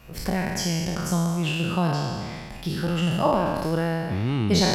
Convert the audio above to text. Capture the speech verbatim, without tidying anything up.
w trakcie tego, co mówisz, wychodzi takich różnych obaw, które mm. wiesz, jak